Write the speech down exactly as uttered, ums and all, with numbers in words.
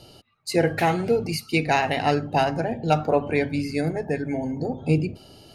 cercando di spiegare al padre la propria visione del mondo e di